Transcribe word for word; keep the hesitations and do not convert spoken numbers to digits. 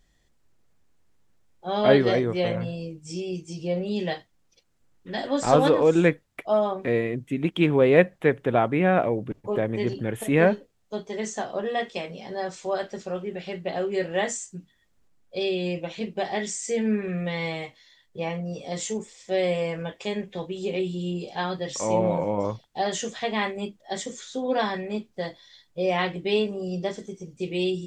اه ايوه لا ايوه دي فاهم. يعني دي دي جميلة. لا بص هو عاوز انا اقول في... لك، اه انت ليكي هوايات بتلعبيها او كنت بتعملي ال... كنت بتمارسيها؟ ال... كنت لسه اقول لك يعني انا في وقت فراغي بحب قوي الرسم. إيه بحب ارسم، آه، يعني اشوف آه، مكان طبيعي اقعد اه ارسمه. اه اشوف حاجة على النت، اشوف صورة على النت آه، عجباني لفتت انتباهي.